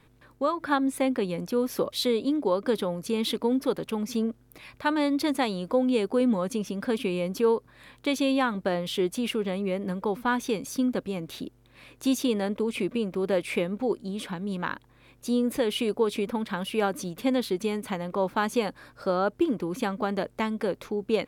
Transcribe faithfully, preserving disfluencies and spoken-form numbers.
Wellcome 三个研究所是英国各种监视工作的中心，他们正在以工业规模进行科学研究。这些样本使技术人员能够发现新的变体。机器能读取病毒的全部遗传密码。基因测序过去通常需要几天的时间才能够发现和病毒相关的单个突变，